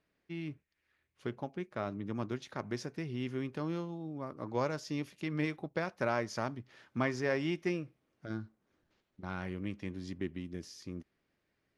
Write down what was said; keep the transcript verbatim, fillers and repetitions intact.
foi complicado, me deu uma dor de cabeça terrível. Então eu a- agora assim eu fiquei meio com o pé atrás, sabe? Mas é aí tem. Ah, ah, eu não entendo de bebidas assim.